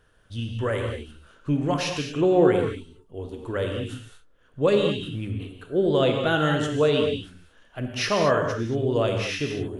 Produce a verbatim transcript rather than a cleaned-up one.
Ye brave, who rush to glory or the grave, wave, Munich, all thy banners wave, and charge with all thy chivalry.